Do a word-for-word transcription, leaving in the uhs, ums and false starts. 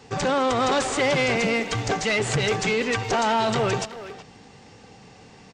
से जैसे गिरता हो